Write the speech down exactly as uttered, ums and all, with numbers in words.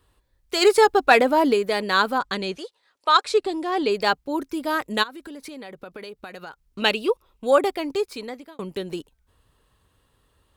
తెరచాప పడవ లేదా నావ అనేది పాక్షికంగా లేదా పూర్తిగా నావికులచే నడపబడే పడవ మరియు ఓడ కంటే చిన్నదిగా ఉంటుంది.